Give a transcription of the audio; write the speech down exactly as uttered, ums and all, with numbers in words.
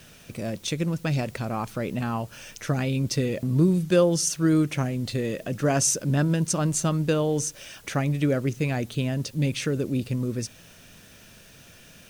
A chicken with my head cut off right now, trying to move bills through, trying to address amendments on some bills, trying to do everything I can to make sure that we can move as